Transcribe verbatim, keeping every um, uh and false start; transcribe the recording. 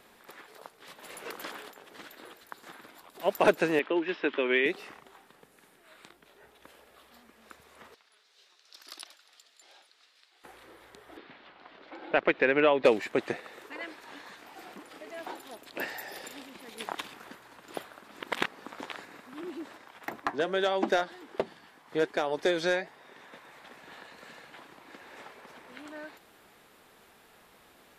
Opatrně, klouže se to, viď? Tak pojďte, jdeme do auta už, pojďte. Jdeme do auta. Jiletka otevře.